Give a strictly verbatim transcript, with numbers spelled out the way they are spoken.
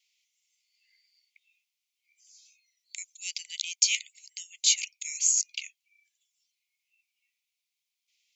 Погода на неделю в Новочеркасске.